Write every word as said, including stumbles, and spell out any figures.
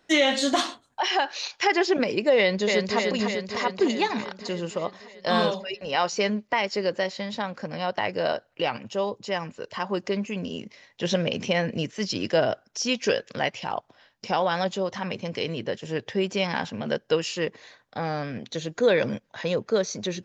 也知道。他就是每一个人就是他不一他不一样嘛，就是说呃、嗯、所以你要先带这个在身上，可能要带个两周这样子，他会根据你就是每天你自己一个基准来调，调完了之后他每天给你的就是推荐啊什么的都是嗯就是个人很有个性，就是